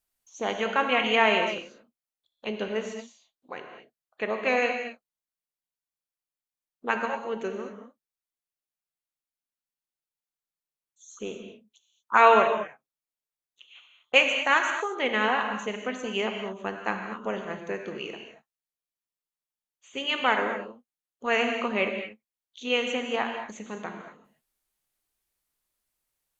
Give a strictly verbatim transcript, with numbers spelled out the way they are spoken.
O sea, yo cambiaría eso. Entonces, bueno, creo que van como puntos, ¿no? Sí. Ahora, estás condenada a ser perseguida por un fantasma por el resto de tu vida. Sin embargo, puedes escoger quién sería ese fantasma.